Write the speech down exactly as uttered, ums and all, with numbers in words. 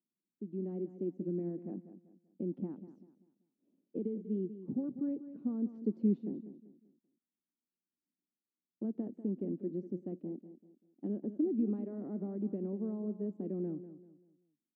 the United States of America, in caps. It is the corporate constitution. Let that sink in for just a second. And some of you might have already been over all of this, I don't know.